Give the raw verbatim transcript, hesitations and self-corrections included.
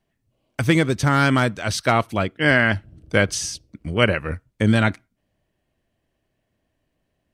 I think at the time I, I scoffed like, eh, that's whatever. And then I